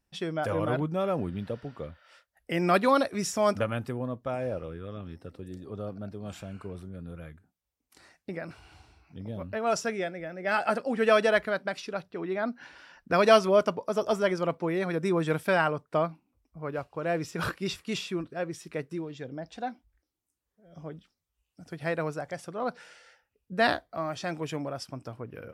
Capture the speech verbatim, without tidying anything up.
És ő már, Te ő haragudnál már... amúgy, mint apuka? Én nagyon, viszont... Bementél volna pályára, vagy valami? Tehát, hogy így oda mentél volna Sánkóhoz, olyan öreg? Igen. Igen? Valószínűleg igen, igen. igen. Hát úgy, hogy a gyerekemet megsiratja, úgy igen. De hogy az volt, az az, az egész van a poén, hogy a Diózsér felállotta, hogy akkor elviszik a kis, kis elviszik egy Diózsér meccsre, hogy, hát, hogy helyrehozzák ezt a dolgot. De a Sánkó Zsombor azt mondta, hogy